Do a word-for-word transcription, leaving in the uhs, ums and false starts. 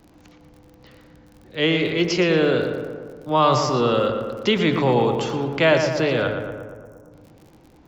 It was difficult to get there.